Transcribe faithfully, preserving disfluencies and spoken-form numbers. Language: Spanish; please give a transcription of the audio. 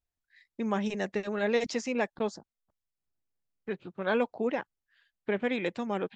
Imagínate una leche sin lactosa. Esto es una locura. Preferible tomar otra